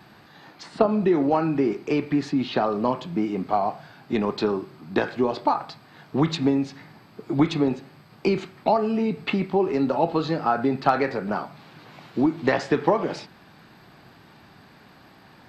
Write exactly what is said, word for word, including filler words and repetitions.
Someday, one day, A P C shall not be in power, you know, till death do us part. Which means, which means, if only people in the opposition are being targeted now, we, there's still progress.